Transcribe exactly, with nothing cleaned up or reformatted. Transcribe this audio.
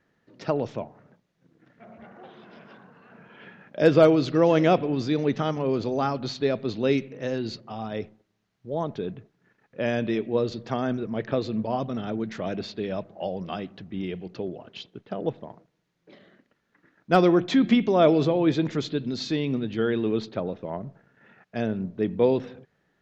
Telethon. As I was growing up, it was the only time I was allowed to stay up as late as I wanted, and it was a time that my cousin Bob and I would try to stay up all night to be able to watch the telethon. Now, there were two people I was always interested in seeing in the Jerry Lewis telethon, and they both